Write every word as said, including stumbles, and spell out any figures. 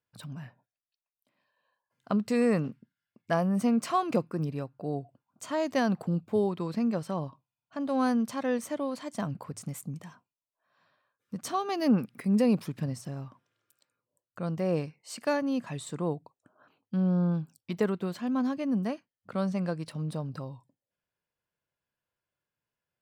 정말. 아무튼 난생 처음 겪은 일이었고 차에 대한 공포도 생겨서 한동안 차를 새로 사지 않고 지냈습니다. 근데 처음에는 굉장히 불편했어요. 그런데 시간이 갈수록 음, 이대로도 살만하겠는데? 그런 생각이 점점 더